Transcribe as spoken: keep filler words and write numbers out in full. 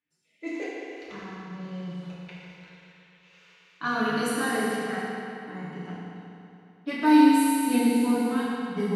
A ver. Ahora, esta vez, ¿qué tal? A ver, ¿qué tal? ¿Qué país tiene forma de